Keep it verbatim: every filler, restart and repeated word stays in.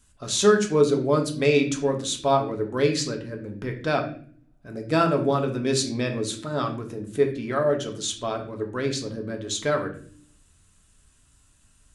A search was at once made toward the spot where the bracelet had been picked up, and the gun of one of the missing men was found within fifty yards of the spot where the bracelet had been discovered.